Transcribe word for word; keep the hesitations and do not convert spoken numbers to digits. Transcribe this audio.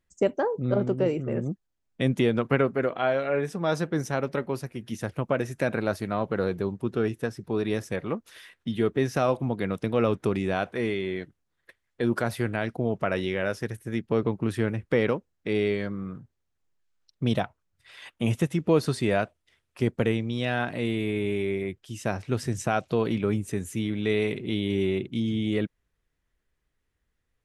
¿cierto? ¿O tú qué dices? Ujú. Entiendo, pero, pero a- a- eso me hace pensar otra cosa que quizás no parece tan relacionado, pero desde un punto de vista sí podría serlo. Y yo he pensado como que no tengo la autoridad eh, educacional como para llegar a hacer este tipo de conclusiones, pero em, mira. En este tipo de sociedad que premia eh, quizás lo sensato y lo insensible eh, y el